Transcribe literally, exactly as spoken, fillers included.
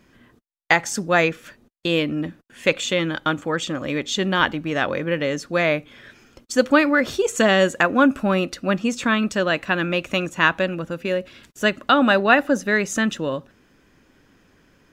ex-wife in fiction, unfortunately, which should not be that way, but it is, way, to the point where he says at one point when he's trying to like kind of make things happen with Ophelia, it's like, oh, my wife was very sensual.